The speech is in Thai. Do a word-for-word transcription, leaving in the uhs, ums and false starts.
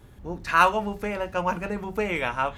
เช้าก็บุฟเฟ่แล้วกลางวันก็ได้บุฟเฟ่อะครับ